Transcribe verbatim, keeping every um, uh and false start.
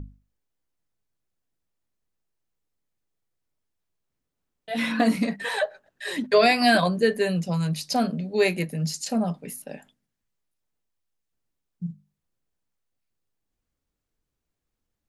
아니, 여행은 언제든 저는 추천, 누구에게든 추천하고 있어요.